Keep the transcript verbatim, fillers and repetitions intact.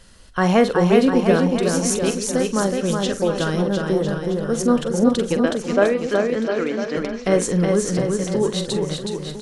I had already begun to suspect that my friendship for Diana Gordon was not altogether so flippant as in wisdom ought to.